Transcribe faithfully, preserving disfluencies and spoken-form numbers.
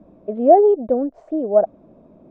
really don't see what